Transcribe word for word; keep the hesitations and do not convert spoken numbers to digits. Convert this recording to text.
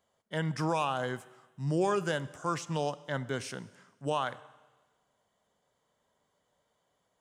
and drive more than personal ambition. Why?